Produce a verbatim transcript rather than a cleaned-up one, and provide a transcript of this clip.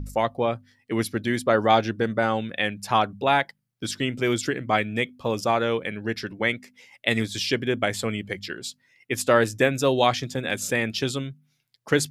Farquhar. It was produced by Roger Birnbaum and Todd Black. The screenplay was written by Nick Palazzolo and Richard Wenk, and it was distributed by Sony Pictures. It stars Denzel Washington as Sam Chisholm, Chris